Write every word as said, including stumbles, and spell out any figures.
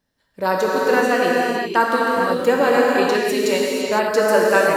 राजपुत्रा जाली तातूंत मध्य भारत एजन्सीचें राज्य चलतालें.